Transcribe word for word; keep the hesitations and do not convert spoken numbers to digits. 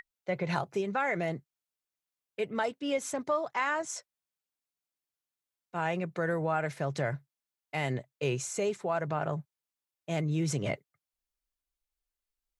that could help the environment. It might be as simple as buying a Brita water filter and a safe water bottle and using it.